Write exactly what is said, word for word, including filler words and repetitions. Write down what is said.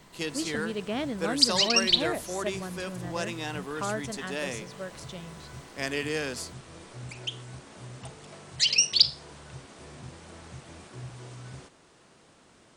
kids we here that London are celebrating their forty-fifth wedding anniversary today. And, and it is.